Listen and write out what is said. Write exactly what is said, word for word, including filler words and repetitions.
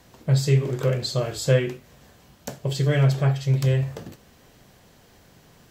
and see what we've got inside. So obviously very nice packaging here.